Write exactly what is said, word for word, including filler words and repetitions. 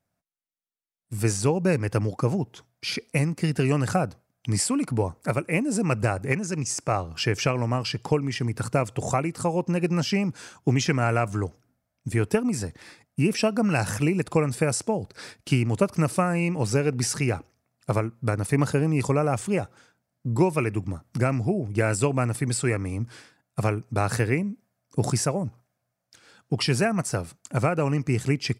וזו באמת המורכבות, שאין קריטריון אחד. ניסו לקבוע, אבל אין איזה מדד, אין איזה מספר, שאפשר לומר שכל מי שמתחתיו תוכל להתחרות נגד נשים, ומי שמעליו לא. ויותר מזה, אי אפשר גם להכליל את כל ענפי הספורט, כי מוטת כנפיים עוזרת בשחייה, אבל בענפים אחרים היא יכולה להפריע. גובה לדוגמה, גם הוא יעזור בענפים מסוימים, אבל באחרים הוא חיסרון. וכשזה המצב, הוועד האולימפי החליט